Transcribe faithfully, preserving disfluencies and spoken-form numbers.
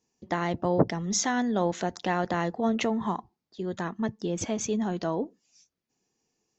大埔錦山路佛教大光中學要搭乜嘢車先去到